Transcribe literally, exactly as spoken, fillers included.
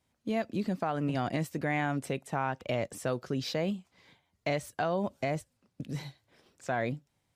Yep, you can follow me on Instagram, TikTok at So Cliche, S O S, sorry,